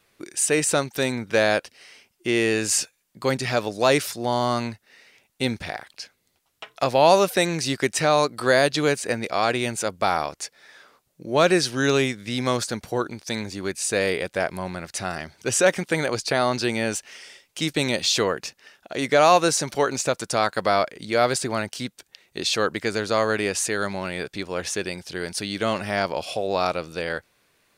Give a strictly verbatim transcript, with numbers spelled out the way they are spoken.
say something that is going to have a lifelong impact. Of all the things you could tell graduates and the audience about, what is really the most important things you would say at that moment of time? The second thing that was challenging is keeping it short. Uh, you got all this important stuff to talk about. You obviously want to keep it short because there's already a ceremony that people are sitting through, and so you don't have a whole lot of their